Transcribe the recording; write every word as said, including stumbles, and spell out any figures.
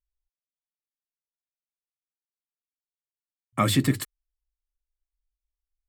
Architektur